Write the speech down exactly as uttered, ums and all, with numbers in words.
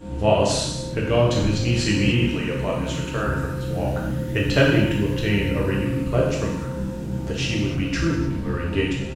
Voss had gone to his niece immediately upon his return from his walk, intending to obtain a renewed pledge from her that she would be true to her engagement.